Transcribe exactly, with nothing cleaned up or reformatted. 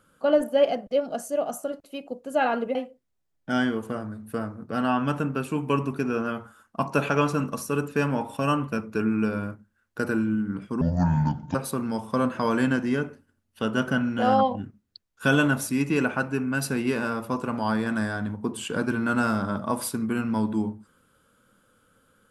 قال ازاي قد ايه مؤثرة وأثرت فيك وبتزعل على اللي بيها. ايوه فاهمك فاهمك انا عامه بشوف برضو كده. انا اكتر حاجه مثلا اثرت فيها مؤخرا كانت ال كانت الحروب اللي بتحصل مؤخرا حوالينا ديت. فده كان اه. خلى نفسيتي إلى حد ما سيئة فترة معينة، يعني ما كنتش قادر إن أنا أفصل بين الموضوع.